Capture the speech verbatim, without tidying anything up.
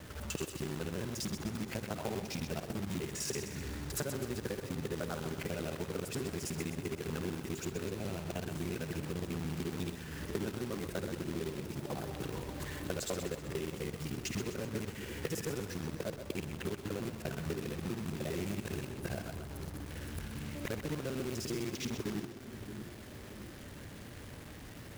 sostenere pubblicata oggi da U B S, saranno esperti dell'anno che alla popolazione residente eternamente supererà la barriera dei nove milioni nella prima metà del duemilaventiquattro. La soglia dei dieci dovrebbe essere raggiunta entro la metà del duemilatrenta. Partiamo dal mese cinque